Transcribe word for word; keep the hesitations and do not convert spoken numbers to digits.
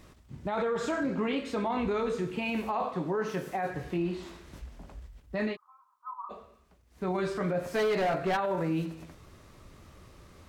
Now there were certain Greeks among those who came up to worship at the feast. Then they called Philip, who was from Bethsaida of Galilee,